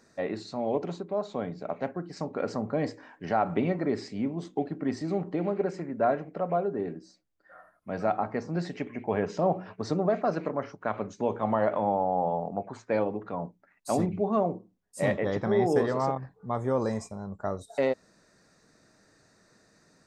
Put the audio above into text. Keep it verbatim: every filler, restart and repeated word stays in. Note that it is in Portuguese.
É, isso são outras situações, até porque são, são cães já bem agressivos ou que precisam ter uma agressividade no trabalho deles. Mas a, a questão desse tipo de correção, você não vai fazer para machucar, para deslocar uma, uma costela do cão. É um Sim. empurrão. Sim, é, e é aí tipo, também seria uma, uma violência, né, no caso. É,